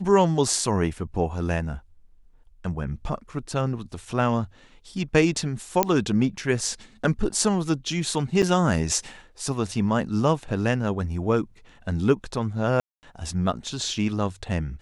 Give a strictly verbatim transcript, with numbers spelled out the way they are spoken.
Everyone was sorry for poor Helena, and when Puck returned with the flower, he bade him follow Demetrius and put some of the juice on his eyes, so that he might love Helena when he woke and looked on her as much as she loved him.